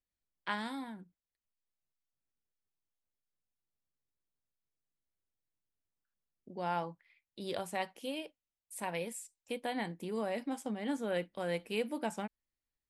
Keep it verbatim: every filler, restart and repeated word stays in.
Ah, wow. Y o sea, ¿qué sabes? ¿Qué tan antiguo es más o menos? ¿O de, o de qué época son?